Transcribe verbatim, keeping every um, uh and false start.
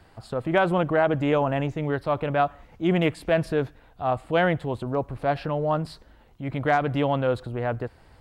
So if you guys want to grab a deal on anything we were talking about, even the expensive uh, flaring tools, the real professional ones, you can grab a deal on those because we have